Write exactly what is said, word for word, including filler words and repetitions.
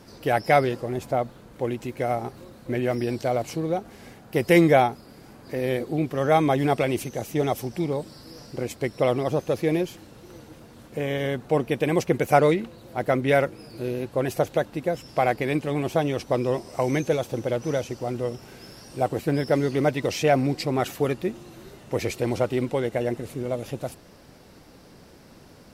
que acabe con esta política medioambiental absurda, que tenga eh, un programa y una planificación a futuro respecto a las nuevas actuaciones, eh, porque tenemos que empezar hoy a cambiar eh, con estas prácticas para que dentro de unos años, cuando aumenten las temperaturas y cuando la cuestión del cambio climático sea mucho más fuerte, pues estemos a tiempo de que hayan crecido la vegetación.